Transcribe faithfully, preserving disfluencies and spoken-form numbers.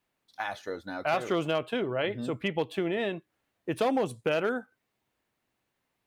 Astros now too. Astros now too, right? Mm-hmm. So people tune in. It's almost better